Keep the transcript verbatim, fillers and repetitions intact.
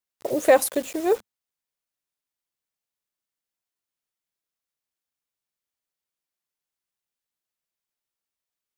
Ou faire ce que tu veux?